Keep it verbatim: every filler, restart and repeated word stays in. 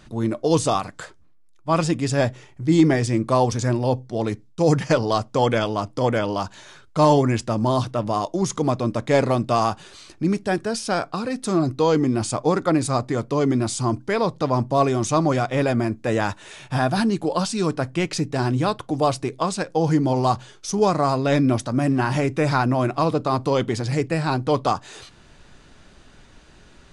kuin Ozark. Varsinkin se viimeisin kausi, sen loppu oli todella, todella, todella kaunista, mahtavaa, uskomatonta kerrontaa. Nimittäin tässä Arizonan toiminnassa, organisaatiotoiminnassa on pelottavan paljon samoja elementtejä. Vähän niin kuin asioita keksitään jatkuvasti aseohimolla suoraan lennosta. Mennään, hei tehdään noin, aloitetaan toipisessa, hei tehdään tota.